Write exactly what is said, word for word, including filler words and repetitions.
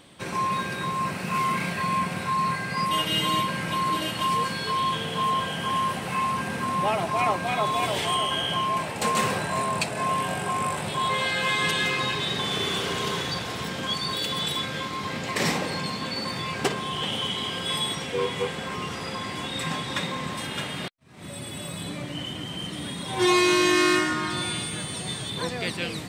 પાડો પાડો પાડો પાડો ઓકે ચલો